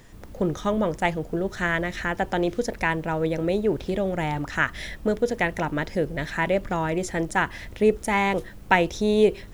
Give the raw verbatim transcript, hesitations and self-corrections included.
ขุ่นข้องหมองใจของคุณลูกค้านะคะแต่ตอนนี้ผู้จัดการเรายังไม่อยู่ที่โรงแรมค่ะเมื่อผู้จัดการกลับมาถึงนะคะเรียบร้อยดิฉันจะรีบแจ้งไปที่